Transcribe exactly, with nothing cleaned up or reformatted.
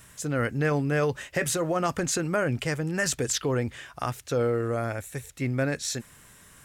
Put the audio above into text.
Are at nil nil. Hibs are one up in St Mirren. Kevin Nisbet scoring after uh, fifteen minutes.